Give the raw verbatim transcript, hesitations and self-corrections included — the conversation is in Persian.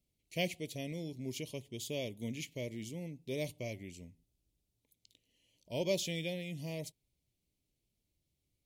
کک به تنور، مورچه خاک به سر، گنجیش پریزون، درخت برگریزون. آب از شنیدن این حرف